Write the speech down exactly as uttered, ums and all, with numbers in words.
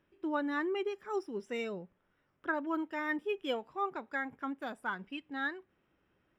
ตัวนั้นไม่ได้เข้าสู่เซลล์กระบวนการที่เกี่ยวข้องกับการกำจัดสารพิษนั้น